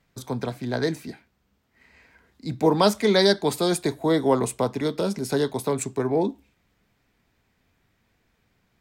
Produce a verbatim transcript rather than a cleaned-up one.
contra Filadelfia. Y por más que le haya costado este juego a los Patriotas, les haya costado el Super Bowl,